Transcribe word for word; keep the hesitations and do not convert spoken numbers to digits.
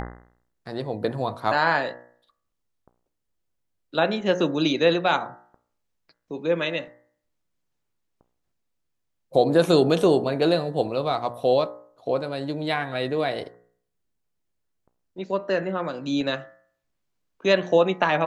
อันนี้ผมเป็นห่วงครับได้แล้วนี่เธอสูบบุหรี่ด้วยหรือเปล่าสูบด้วยไหมเนี่ยผมจะสูบไม่สูบมันก็เรื่องของผมหรือเปล่าครับโค้ดโค้ดจะมายุ่งย่างอะไรด้วยนี่โค้ชเตือนที่ความหวังดีนะเพื่อนโค้ชนี่ตายเพราะ